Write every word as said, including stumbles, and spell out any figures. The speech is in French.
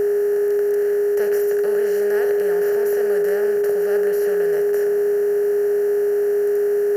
Texte original et en français moderne trouvable sur le net.